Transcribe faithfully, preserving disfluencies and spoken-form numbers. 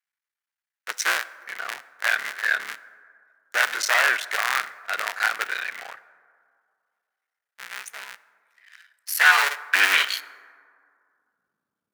That's it, you know? And, and that desire's gone. I don't have it anymore. Amazing. So,